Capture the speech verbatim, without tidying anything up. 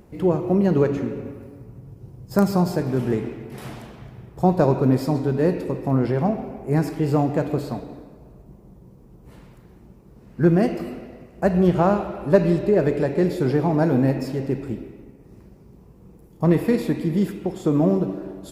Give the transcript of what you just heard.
Et toi, combien dois-tu? cinq cents sacs de blé. Prends ta reconnaissance de dette, reprends le gérant, et inscris-en quatre cents. Le maître admira l'habileté avec laquelle ce gérant malhonnête s'y était pris. En effet, ceux qui vivent pour ce monde